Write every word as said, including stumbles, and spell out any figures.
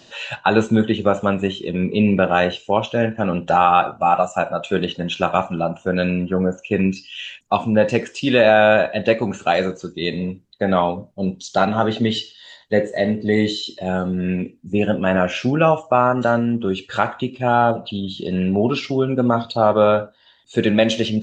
alles Mögliche, was man sich im Innenbereich vorstellen kann. Und da war das halt natürlich ein Schlaraffenland für ein junges Kind, auf eine textile Entdeckungsreise zu gehen. Genau. Und dann habe ich mich letztendlich ähm, während meiner Schullaufbahn dann durch Praktika, die ich in Modeschulen gemacht habe, für den menschlichen